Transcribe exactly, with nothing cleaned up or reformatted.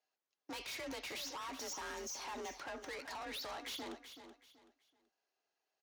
Make sure that your slide designs have an appropriate color selection.